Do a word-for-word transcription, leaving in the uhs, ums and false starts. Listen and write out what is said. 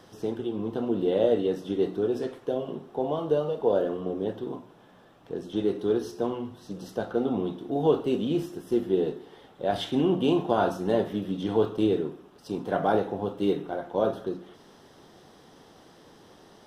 Sempre muita mulher, e as diretoras é que estão comandando agora. É um momento que as diretoras estão se destacando muito. O roteirista, você vê, acho que ninguém quase, né, vive de roteiro, assim, trabalha com roteiro, cara, código,